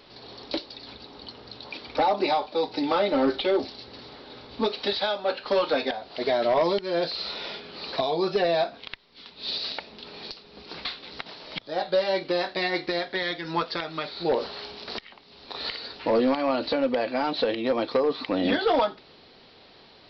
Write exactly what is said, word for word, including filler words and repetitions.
Probably how filthy mine are too. Look at this, how much clothes I got. I got all of this, all of that, that bag, that bag, that bag, and what's on my floor. Well, you might want to turn it back on so I can get my clothes clean. You're the one